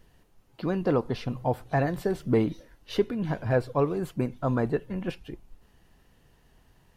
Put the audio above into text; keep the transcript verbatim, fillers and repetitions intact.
Given the location of Aransas Bay, shipping has always been a major industry.